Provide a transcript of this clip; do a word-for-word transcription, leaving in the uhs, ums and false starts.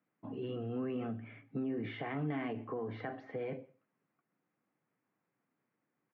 yên nguyên như sáng nay cô sắp xếp.